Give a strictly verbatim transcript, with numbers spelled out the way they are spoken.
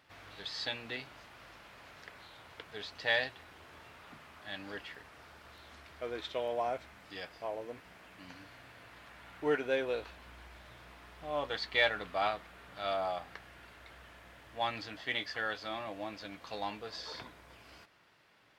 There's Cindy. There's Ted and Richard. Are they still alive? Yes. All of them? Mm-hmm. Where do they live? Oh, they're scattered about. Uh, one's in Phoenix, Arizona. One's in Columbus.